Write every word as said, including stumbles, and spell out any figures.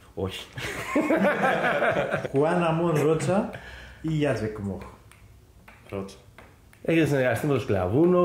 Όχι. Χουάν Ραμόν Ρότσα ή Γιάτζεκ Μοχ? Ρότσα. Έχετε συνεργαστεί με τον Σκλαβούνο,